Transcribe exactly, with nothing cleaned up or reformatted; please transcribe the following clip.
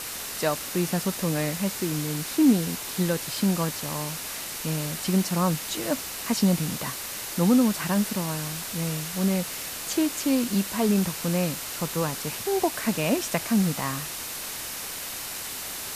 직접 의사소통을 할 수 있는 힘이 길러지신 거죠. 예, 지금처럼 쭉 하시면 됩니다. 너무너무 자랑스러워요. 네, 오늘 칠칠이팔 님 덕분에 저도 아주 행복하게 시작합니다.